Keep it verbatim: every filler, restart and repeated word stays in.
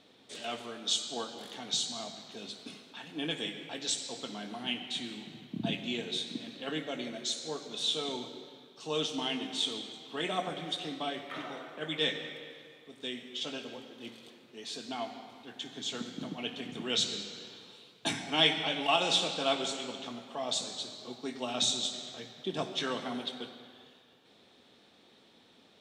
ever in the sport, and I kind of smiled because I didn't innovate. I just opened my mind to ideas, and everybody in that sport was so closed-minded. So great opportunities came by people every day, but they shut it. They they said, no, they're too conservative, don't want to take the risk. And, and I, I, a lot of the stuff that I was able to come across, I said Oakley glasses. I did help Giro helmets, but